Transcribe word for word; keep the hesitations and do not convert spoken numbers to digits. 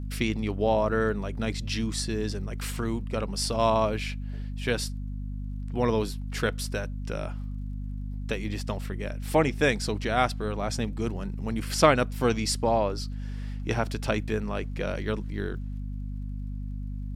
feeding you water and like nice juices and like fruit, got a massage. It's just one of those trips that uh, that you just don't forget. Funny thing, so Jasper, last name Goodwin, when you sign up for these spas, you have to type in like uh, your your